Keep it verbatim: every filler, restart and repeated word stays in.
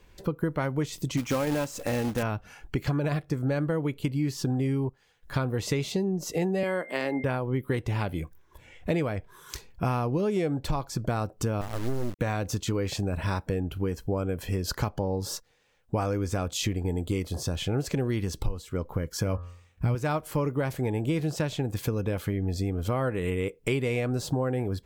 Facebook group. I wish that you join us and uh, become an active member. We could use some new conversations in there, and uh, it would be great to have you. Anyway, uh, William talks about uh, a really bad situation that happened with one of his couples while he was out shooting an engagement session. I'm just going to read his post real quick. So I was out photographing an engagement session at the Philadelphia Museum of Art at eight a.m. this morning. It was